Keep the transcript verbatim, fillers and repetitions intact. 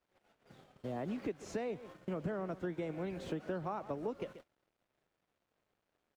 Yeah, and you could say, you know, they're on a three-game winning streak. They're hot, but look at